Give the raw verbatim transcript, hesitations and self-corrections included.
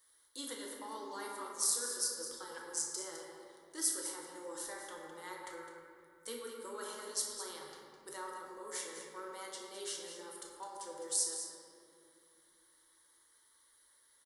Even if all life on the surface of the planet was dead, this would have no effect on the Magter. They would go ahead as planned, without emotion or imagination enough to alter their set.